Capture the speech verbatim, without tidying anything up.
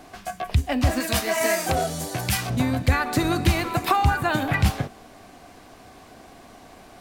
And this is what he said. You got to get the poison.